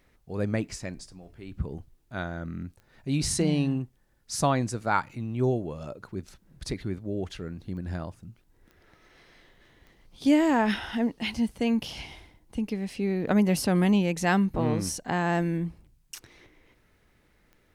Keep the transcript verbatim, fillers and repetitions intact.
or they make sense to more people. Um, are you seeing yeah. signs of that in your work, with particularly with water and human health? And yeah, I'm, I think think of a few. I mean, there's so many examples. Mm. Um,